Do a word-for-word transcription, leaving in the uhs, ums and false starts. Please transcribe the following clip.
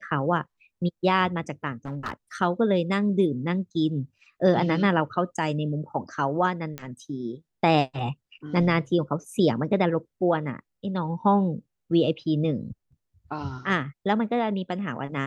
เขาอ่ะมีญาติมาจากต่างจังหวัดเขาก็เลยนั่งดื่มนั่งกินเอออันนั้นน่ะเราเข้าใจในมุมของเขาว่านานๆทีแต่นานๆทีของเขาเสียงมันก็จะรบกวนอ่ะไอ้น้องห้อง วี ไอ พี หนึ่งอ่าอ่ะแล้วมันก็จะมีปัญหาว่านะ